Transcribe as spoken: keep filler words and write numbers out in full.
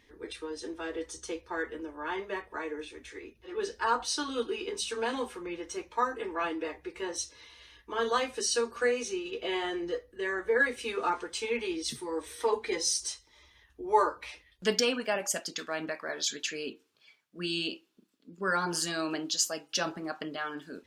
which was invited to take part in the Rhinebeck Writers Retreat. It was absolutely instrumental for me to take part in Rhinebeck because my life is so crazy and there are very few opportunities for focused work. The day we got accepted to Rhinebeck Writers Retreat, we were on Zoom and just like jumping up and down in hoot.